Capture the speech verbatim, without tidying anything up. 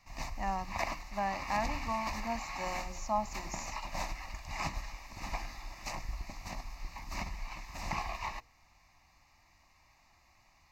um, but I only go because the sauce is